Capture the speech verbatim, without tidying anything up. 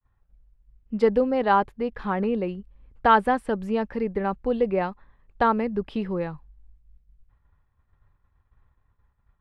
ਜਦੋਂ ਮੈਂ ਰਾਤ ਦੇ ਖਾਣੇ ਲਈ ਤਾਜ਼ਾ ਸਬਜ਼ੀਆਂ ਖ਼ਰੀਦਣਾ ਭੁੱਲ ਗਿਆ ਤਾਂ ਮੈਂ ਦੁਖੀ ਹੋਇਆ।